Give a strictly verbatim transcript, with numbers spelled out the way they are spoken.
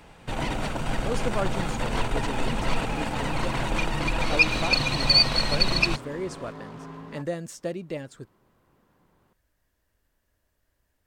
Most of our Arjun's story is a retell of how he fought Shiva, learned to use various weapons, and then studied dance with